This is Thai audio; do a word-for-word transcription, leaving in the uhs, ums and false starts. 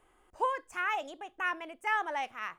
พูดช้าอย่างนี้ไปตามแมเนเจอร์มาเลยค่ะ